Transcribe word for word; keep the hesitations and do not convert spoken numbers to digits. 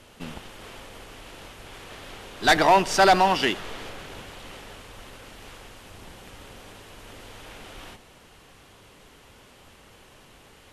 La grande salle à manger.